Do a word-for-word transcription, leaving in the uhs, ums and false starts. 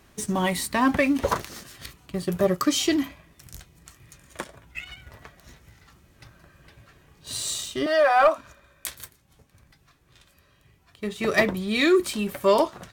This is my stamping. Gives a better cushion. So, gives you a beautiful